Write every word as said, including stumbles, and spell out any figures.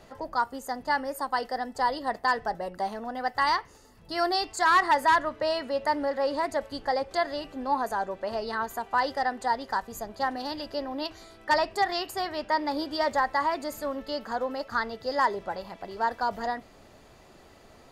को काफी संख्या में सफाई कर्मचारी हड़ताल पर बैठ गए हैं। उन्होंने बताया कि उन्हें चार हजार रुपये वेतन मिल रही है, जबकि कलेक्टर रेट नौ हजार रुपये है। यहाँ सफाई कर्मचारी काफ़ी संख्या में है, लेकिन उन्हें कलेक्टर रेट से वेतन नहीं दिया जाता है, जिससे उनके घरों में खाने के लाले पड़े हैं। परिवार का भरण